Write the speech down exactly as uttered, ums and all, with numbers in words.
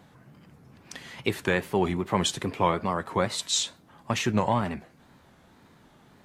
If, therefore, he would promise to comply with my requests, I should not iron him.